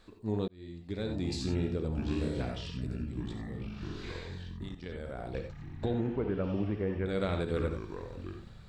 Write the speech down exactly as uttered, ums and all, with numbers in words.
uno dei grandissimi della musica jazz e del musical in generale, comunque della musica in generale, per